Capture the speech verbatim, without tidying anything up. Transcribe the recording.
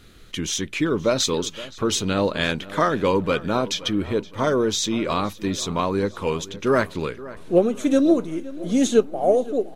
to secure vessels, personnel, and cargo, but not to hit piracy off the Somalia coast directly. 我们去的目的一是保护